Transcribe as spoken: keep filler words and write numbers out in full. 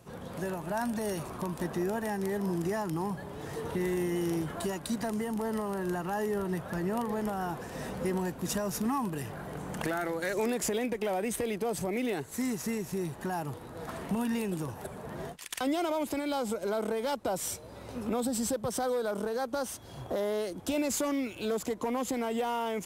De los grandes competidores a nivel mundial, ¿no? Eh, que aquí también, bueno, en la radio en español, bueno, a, hemos escuchado su nombre. Claro, ¿es un excelente clavadista él y toda su familia? Sí, sí, sí, claro. Muy lindo. Mañana vamos a tener las, las regatas. No sé si sepas algo de las regatas. Eh, ¿Quiénes son los que conocen allá en